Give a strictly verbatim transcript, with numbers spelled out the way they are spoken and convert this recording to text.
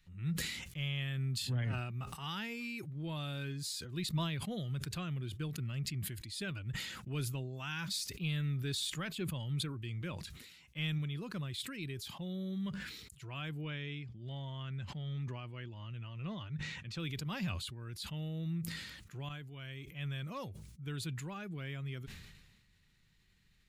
And right. um, I was, or at least my home at the time, when it was built in nineteen fifty-seven, was the last in this stretch of homes that were being built. And when you look at my street, it's home, driveway, lawn, home, driveway, lawn, and on and on, until you get to my house, where it's home, driveway, and then, oh, there's a driveway on the other